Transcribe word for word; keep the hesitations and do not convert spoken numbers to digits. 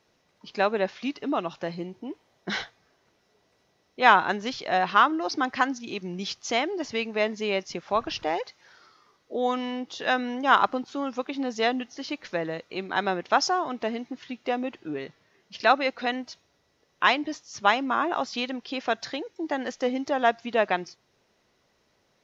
Ich glaube, der flieht immer noch da hinten. Ja, an sich äh, harmlos. Man kann sie eben nicht zähmen. Deswegen werden sie jetzt hier vorgestellt. Und ähm, ja, ab und zu wirklich eine sehr nützliche Quelle. Eben einmal mit Wasser und da hinten fliegt der mit Öl. Ich glaube, ihr könnt ein bis zweimal aus jedem Käfer trinken. Dann ist der Hinterleib wieder ganz